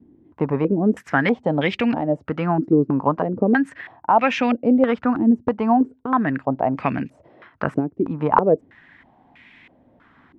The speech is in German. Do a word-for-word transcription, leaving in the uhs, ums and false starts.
Wir bewegen uns zwar nicht in Richtung eines bedingungslosen Grundeinkommens, aber schon in die Richtung eines bedingungsarmen Grundeinkommens. Das sagt die I W Arbeits